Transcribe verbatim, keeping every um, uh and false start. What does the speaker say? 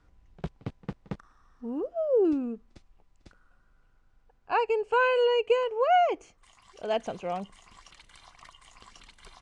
Ooh. I can finally get wet. Oh, that sounds wrong.